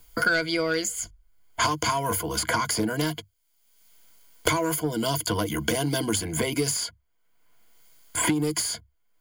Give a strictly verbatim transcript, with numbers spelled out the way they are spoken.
of yours. How powerful is Cox Internet? Powerful enough to let your band members in Vegas, Phoenix,